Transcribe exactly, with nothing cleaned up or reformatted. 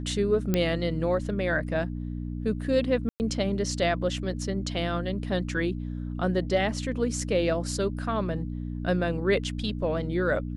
two of men in North America who could have maintained establishments in town and country on the dastardly scale so common among rich people in Europe.